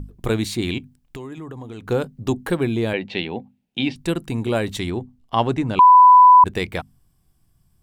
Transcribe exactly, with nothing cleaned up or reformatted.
പ്രവിശ്യയിൽ തൊഴിലുടമകൾക്ക് ദുഃഖവെള്ളിയാഴ്ചയോ ഈസ്റ്റർ തിങ്കളാഴ്ചയോ അവധി നൽകേണ്ടതേക്കാം.